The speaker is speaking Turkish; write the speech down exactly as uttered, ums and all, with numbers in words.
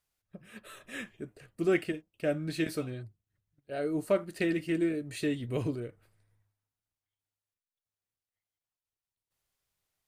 Bu da ki kendini şey sanıyor. Yani ufak bir tehlikeli bir şey gibi oluyor.